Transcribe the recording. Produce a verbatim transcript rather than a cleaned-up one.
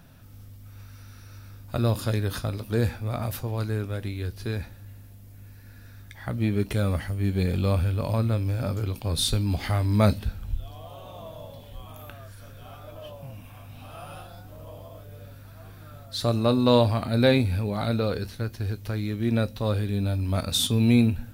علی خیر خلقه و افضل بریته حبیبک و حبیب اله العالم ابی القاسم محمد. صلی الله علیه و علی اطرته الطیبین الطاهرین المعصومین